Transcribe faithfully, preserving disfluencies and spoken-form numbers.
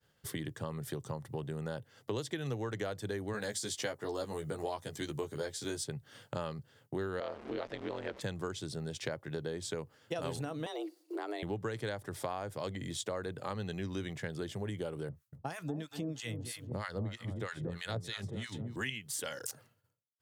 for you to come and feel comfortable doing that. But let's get into the Word of God today. We're in Exodus chapter eleven. We've been walking through the book of Exodus, and um, we're uh, we, I think we only have ten verses in this chapter today. So yeah, there's uh, not many. Not many. We'll break it after five. I'll get you started. I'm in the New Living Translation. What do you got over there? I have the New King James. All right, let me get you started. I mean, I'd say to you, read, sir.